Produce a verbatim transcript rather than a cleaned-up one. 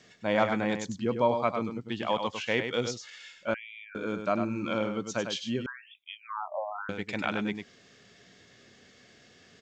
naja, wenn er jetzt einen Bierbauch hat und wirklich out of shape ist, äh, dann äh, wird es halt schwierig. Wir kennen alle Nick